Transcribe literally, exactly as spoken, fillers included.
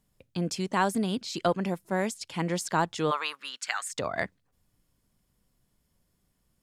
In two thousand eight, she opened her first Kendra Scott jewelry retail store.